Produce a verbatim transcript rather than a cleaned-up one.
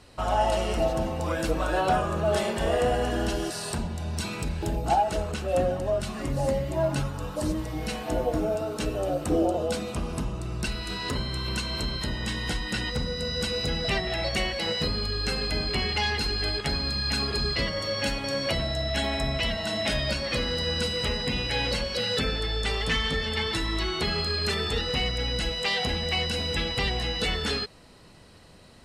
With my loneliness, I don't care what they say.